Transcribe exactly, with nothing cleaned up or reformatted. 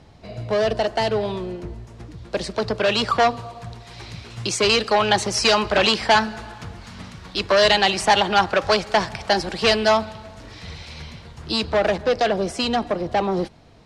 Poder tratar un presupuesto prolijo y seguir con una sesión prolija y poder analizar las nuevas propuestas que están surgiendo. Y por respeto a los vecinos, porque estamos de